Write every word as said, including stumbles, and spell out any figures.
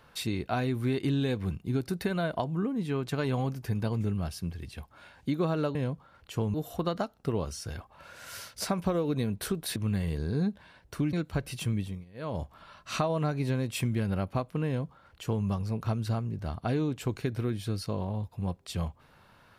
아이브의 일레븐. 이것도 되나요? 아, 물론이죠. 제가 영어도 된다고 늘 말씀드리죠. 이거 하려고 해요. 좋은 거 호다닥 들어왔어요. 삼팔오구 님, 투 분의 일. 둘 파티 준비 중이에요. 하원하기 전에 준비하느라 바쁘네요. 좋은 방송 감사합니다. 아유, 좋게 들어주셔서 고맙죠.